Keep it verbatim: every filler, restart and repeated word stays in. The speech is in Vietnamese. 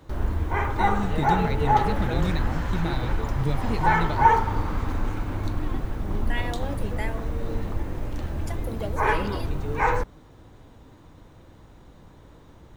Kiểu như mày thì mày sẽ phản ứng như nào khi mà vừa phát hiện ra như vậy? Tao thì tao chắc cũng giống vậy.